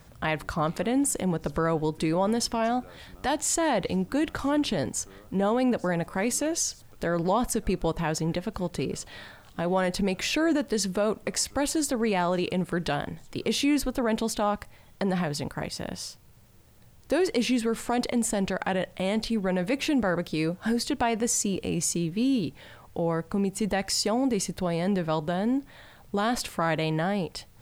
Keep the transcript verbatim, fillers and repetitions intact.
I have confidence in what the borough will do on this file. That said, in good conscience, knowing that we're in a crisis, there are lots of people with housing difficulties, I wanted to make sure that this vote expresses the reality in Verdun, the issues with the rental stock and the housing crisis. Those issues were front and center at an anti-rent-eviction barbecue hosted by the C A C V, or Comité d'Action des Citoyens de Verdun, last Friday night.